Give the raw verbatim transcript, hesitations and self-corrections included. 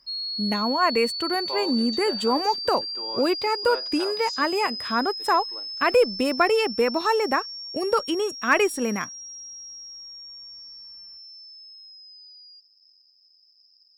ᱱᱟᱶᱟ ᱨᱮᱥᱴᱩᱨᱮᱱᱴ ᱨᱮ ᱧᱤᱫᱟᱹ ᱡᱚᱢ ᱚᱠᱛᱚ ᱳᱭᱮᱴᱟᱨ ᱫᱚ ᱛᱤᱱᱨᱮ ᱟᱞᱮᱭᱟᱜ ᱜᱷᱟᱨᱚᱸᱡᱽ ᱥᱟᱶ ᱟᱹᱰᱤ ᱵᱮᱵᱟᱹᱲᱤᱡᱼᱮ ᱵᱮᱣᱦᱟᱨ ᱞᱮᱫᱟ ᱩᱱᱫᱚ ᱤᱧᱤᱧ ᱟᱹᱲᱤᱥ ᱞᱮᱱᱟ ᱾